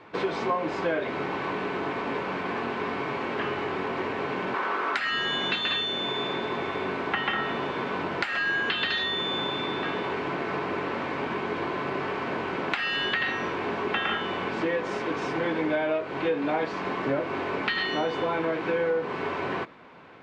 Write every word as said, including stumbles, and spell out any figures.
Just slow and steady. See, it's it's smoothing that up, getting nice. Yep. Nice line right there.